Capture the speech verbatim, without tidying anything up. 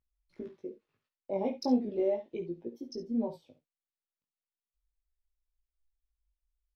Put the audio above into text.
sculptée est rectangulaire et de petite dimension.